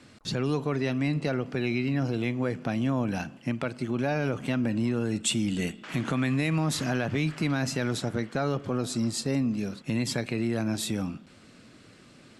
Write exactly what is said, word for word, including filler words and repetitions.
Saludo cordialmente a los peregrinos de lengua española, en particular a los que han venido de Chile. Encomendemos a las víctimas y a los afectados por los incendios en esa querida nación.